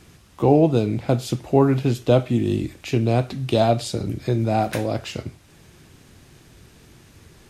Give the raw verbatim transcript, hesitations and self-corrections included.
Golden had supported his deputy, Jeanette Gadson, in that election.